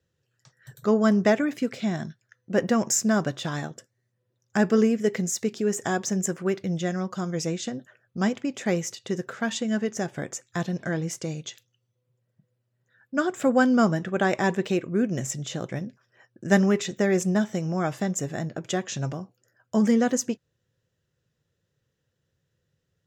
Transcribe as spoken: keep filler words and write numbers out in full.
Go one better if you can, but don't snub a child. I believe the conspicuous absence of wit in general conversation might be traced to the crushing of its efforts at an early stage. Not for one moment would I advocate rudeness in children, than which there is nothing more offensive and objectionable. Only let us be